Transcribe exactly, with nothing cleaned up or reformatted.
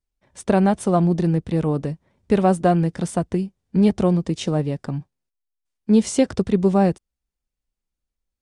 Страна целомудренной природы, первозданной красоты, не тронутой человеком. Не все, кто пребывает